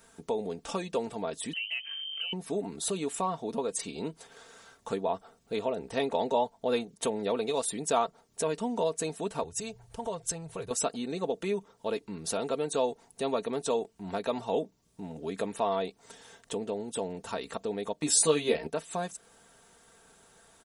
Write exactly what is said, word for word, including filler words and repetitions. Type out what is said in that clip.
部門推動同埋主政府唔需要花好多嘅錢。佢話：你可能聽講過，我哋仲有另一個選擇，就係通過政府投資，通過政府嚟到實現呢個目標。我哋唔想咁樣做，因為咁樣做唔係咁好，唔會咁快。總統仲提及到美國必須贏得 Five。